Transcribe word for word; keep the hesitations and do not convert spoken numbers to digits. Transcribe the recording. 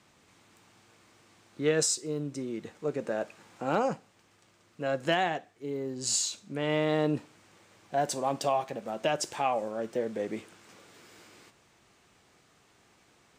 Yes, indeed. Look at that. Huh? Now that is, man, that's what I'm talking about. That's power right there, baby.